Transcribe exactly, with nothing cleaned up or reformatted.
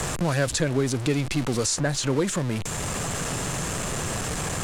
I have ten ways of getting people to snatch it away from me.